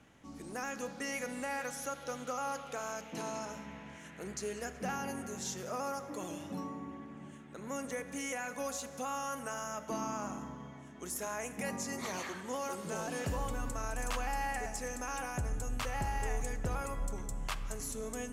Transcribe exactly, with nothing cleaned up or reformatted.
그날도 비가 내렸었던 것 같아. 넌 질렸다는 듯이 울었고 난 문제를 피하고 싶었나 봐. 우리 사이는 끝이냐고 물었고 나를 보면 말해 왜 끝을 말하는 건데 고개를 떨궜고 한숨을